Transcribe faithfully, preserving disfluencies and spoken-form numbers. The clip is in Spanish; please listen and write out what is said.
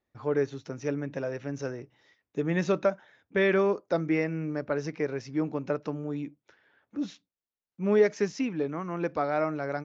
mejore sustancialmente la defensa de, de Minnesota, pero también me parece que recibió un contrato muy, pues, muy accesible, ¿no? No le pagaron la gran